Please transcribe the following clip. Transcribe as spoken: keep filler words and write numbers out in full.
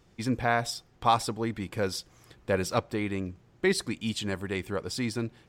season pass, possibly because that is updating basically each and every day throughout the season.